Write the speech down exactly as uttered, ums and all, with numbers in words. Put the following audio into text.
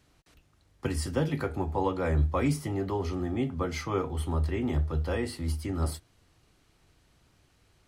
Председатель, как мы полагаем, поистине должен иметь большое усмотрение, пытаясь ввести нас